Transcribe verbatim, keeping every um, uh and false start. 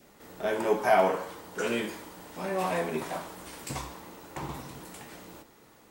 I have no power. Do I need... Why don't I have any power?